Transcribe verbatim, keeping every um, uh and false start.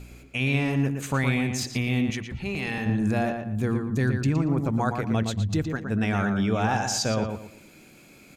and France and Japan that they're they're dealing with the market much different than they are in the U S. So